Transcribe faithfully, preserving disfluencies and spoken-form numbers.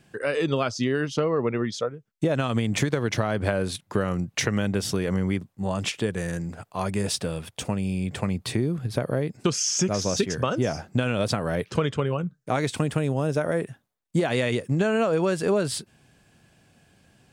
in the last year or so, or whenever you started? Yeah, no, I mean, Truth Over Tribe has grown tremendously. I mean, we launched it in August of twenty twenty-two. Is that right? So six, that was last six year. months? Yeah. No, no, that's not right. twenty twenty-one? August twenty twenty-one. Is that right? Yeah, yeah, yeah. No, no, no. It was, it was.